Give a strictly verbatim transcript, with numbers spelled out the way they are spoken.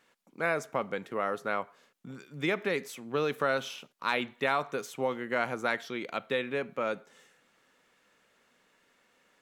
Nah, it's probably been two hours now. The update's really fresh. I doubt that Swagaga has actually updated it, but